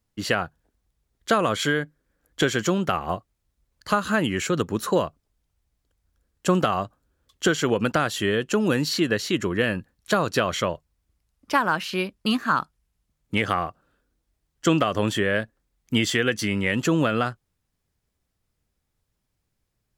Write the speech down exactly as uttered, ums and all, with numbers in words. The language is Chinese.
一下，赵老师，这是中岛，他汉语说得不错。中岛，这是我们大学中文系的系主任赵教授。赵老师，您好。你好。中岛同学，你学了几年中文了？